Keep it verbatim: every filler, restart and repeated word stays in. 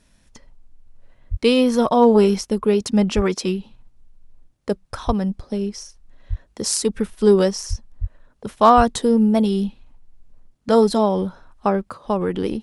These are always the great majority, the commonplace, the superfluous, the far too many. Those all are cowardly.